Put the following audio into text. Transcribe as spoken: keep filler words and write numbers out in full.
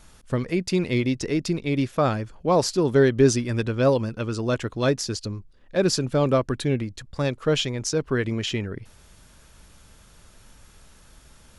From eighteen eighty to eighteen eighty-five, while still very busy in the development of his electric light system, Edison found opportunity to plant crushing and separating machinery.